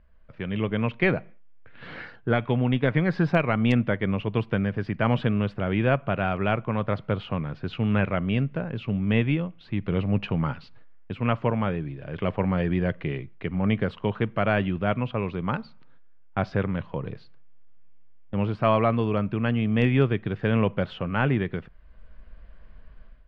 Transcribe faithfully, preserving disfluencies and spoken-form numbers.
Y lo que nos queda. La comunicación es esa herramienta que nosotros te necesitamos en nuestra vida para hablar con otras personas. Es una herramienta, es un medio, sí, pero es mucho más. Es una forma de vida, es la forma de vida que, que Mónica escoge para ayudarnos a los demás a ser mejores. Hemos estado hablando durante un año y medio de crecer en lo personal y de crecer